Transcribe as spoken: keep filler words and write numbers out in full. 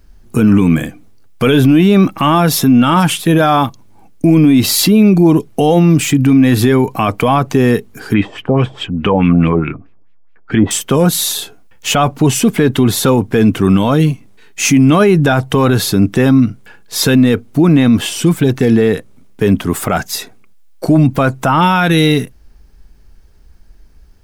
în lume. Prăznuim azi nașterea unui singur om și Dumnezeu a toate, Hristos Domnul. Hristos și-a pus sufletul Său pentru noi și noi datori suntem să ne punem sufletele pentru frați. Cumpătare